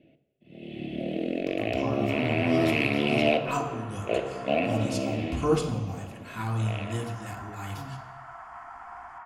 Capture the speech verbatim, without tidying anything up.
a part of who he was, his outlook on his own personal life and how he lived that life.